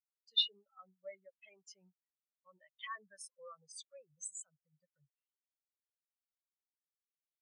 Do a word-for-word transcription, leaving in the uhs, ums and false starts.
competition on where you're painting on a canvas or on a screen. This is something different.